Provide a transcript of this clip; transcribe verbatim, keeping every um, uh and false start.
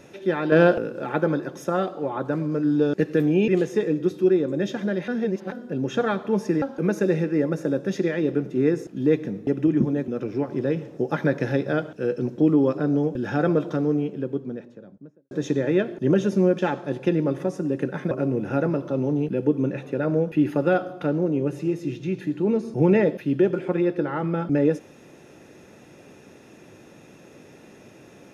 نحكي على عدم الإقصاء وعدم التمييز بمسائل دستورية ماناش احنا اللي المشرع التونسي. المسألة هذه مسألة تشريعية بامتياز، لكن يبدو لي هناك الرجوع إليه، وإحنا كهيئة نقولوا أنه الهرم القانوني لابد من احترامه. مسألة تشريعية لمجلس النواب شعب الكلمة الفصل، لكن احنا أنه الهرم القانوني لابد من احترامه في فضاء قانوني وسياسي جديد في تونس. هناك في باب الحريات العامة ما يس